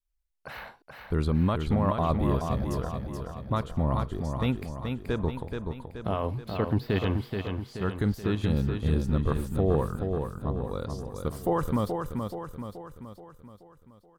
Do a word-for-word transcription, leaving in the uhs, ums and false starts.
There's a much There's more a much obvious more answer. answer. Much more much obvious. More think, obvious. think biblical. biblical. Oh, circumcision. Circumcision, circumcision, circumcision is number four, four on the list. The fourth most. The fourth most.